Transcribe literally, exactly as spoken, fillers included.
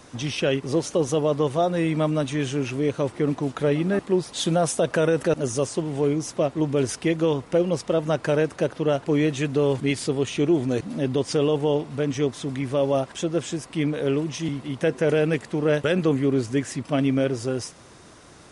Dzisiaj został załadowany i mam nadzieję, że już wyjechał w kierunku Ukrainy, plus trzynasta karetka z zasobów województwa lubelskiego, pełnosprawna karetka, która pojedzie do miejscowości Równych. Docelowo będzie obsługiwała przede wszystkim ludzi i te tereny, które będą w jurysdykcji pani Merzes.